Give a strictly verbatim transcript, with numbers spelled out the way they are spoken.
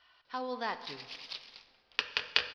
How will that do?